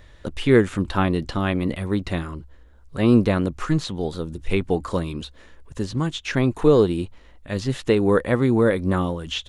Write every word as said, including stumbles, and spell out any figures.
appeared from time to time in every town, laying down the principles of the papal claims with as much tranquility as if they were everywhere acknowledged.